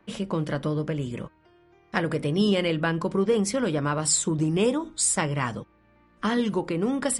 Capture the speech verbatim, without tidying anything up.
contra todo peligro. A lo que tenía en el Banco Prudencio lo llamaba su dinero sagrado, algo que nunca se